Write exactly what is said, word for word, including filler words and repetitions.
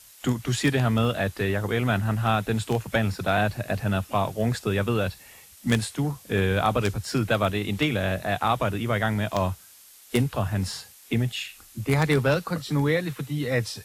Du, du siger det her med, at uh, Jakob Ellemann, han har den store forbandelse, der er, at, at han er fra Rungsted. Jeg ved, at mens du øh, arbejdede i partiet, der var det en del af, af arbejdet, I var i gang med at ændre hans image. Det har det jo været kontinuerligt, fordi at